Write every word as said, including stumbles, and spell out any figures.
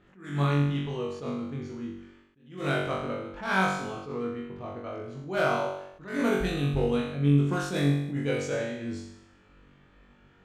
to remind people of some of the things that we, that you and I have talked about in the past, and lots of other people talk about it as well. We're talking about opinion polling. I mean, the first thing we've got to say is